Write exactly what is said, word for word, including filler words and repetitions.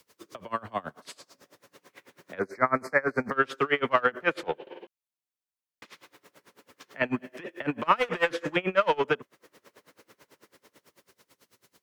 of our hearts. As John says in verse three of our epistle. And, and by this we know that